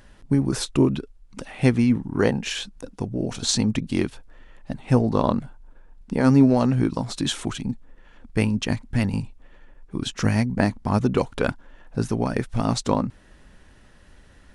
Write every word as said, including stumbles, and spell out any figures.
We withstood the heavy wrench that the water seemed to give, and held on, the only one who lost his footing being Jack Penny, who was dragged back by the doctor as the wave passed on.